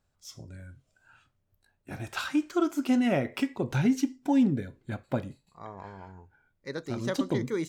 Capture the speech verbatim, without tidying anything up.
そうね。いやね、タイトル付けね、結構大事っぽいんだよ、やっぱり。ああ。え、だって石原君、今日石